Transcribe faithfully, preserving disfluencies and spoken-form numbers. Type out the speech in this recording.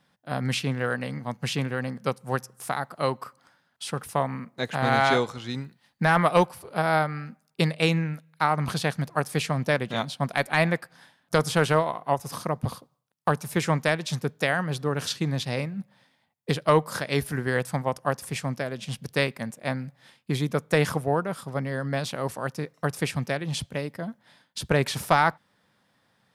uh, machine learning. Want machine learning, dat wordt vaak ook een soort van... exponentieel uh, gezien. Nou, maar ook um, in één adem gezegd met artificial intelligence. Ja. Want uiteindelijk, dat is sowieso altijd grappig. Artificial intelligence, de term, is door de geschiedenis heen... is ook geëvalueerd van wat artificial intelligence betekent. En je ziet dat tegenwoordig, wanneer mensen over arti- artificial intelligence spreken... spreken ze vaak